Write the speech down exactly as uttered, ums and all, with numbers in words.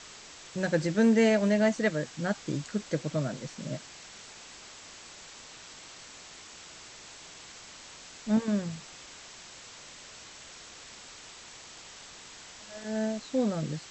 なんか自分でお願いすればなっていくってことなんですね。うん。えー、そうなんです